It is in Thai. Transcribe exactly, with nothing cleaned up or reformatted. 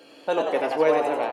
สรุปแกจะช่วยใช่ไหม